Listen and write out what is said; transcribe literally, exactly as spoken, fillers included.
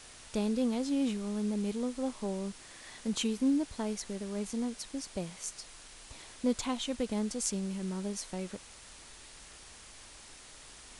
standing as usual in the middle of the hall and choosing the place where the resonance was best, Natasha began to sing her mother's favourite